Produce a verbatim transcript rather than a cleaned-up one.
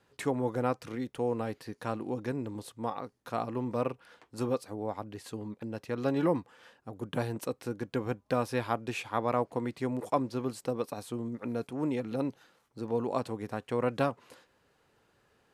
تيوم وجنات ريتو نايت كال وجن مسمع كالومبر زبصحو حديثهم عنت يلن لهم قداه هنصت قدب هداسي حدش حبراو كوميتي مقام زبل زتبصحسهم عنتون يلن زبولو اتو ጌታቸው ረዳ